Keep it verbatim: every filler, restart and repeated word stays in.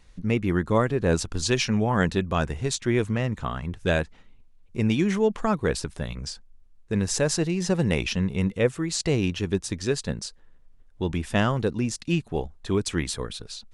may be regarded as a position warranted by the history of mankind that, in the usual progress of things, the necessities of a nation in every stage of its existence will be found at least equal to its resources.